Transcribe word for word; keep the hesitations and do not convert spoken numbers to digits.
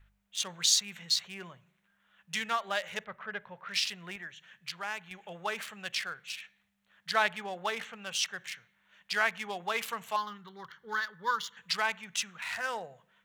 So receive His healing. Do not let hypocritical Christian leaders drag you away from the church, drag you away from the Scripture, drag you away from following the Lord, or at worst, drag you to hell